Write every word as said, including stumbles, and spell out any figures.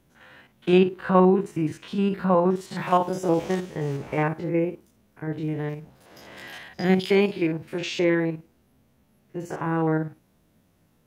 eight codes, these key codes to help us open and activate our D N A. And I thank you for sharing this hour